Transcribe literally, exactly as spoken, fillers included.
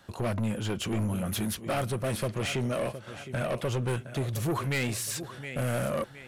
dokładnie rzecz ujmując. Więc bardzo Państwa prosimy o, o to, żeby tych dwóch miejsc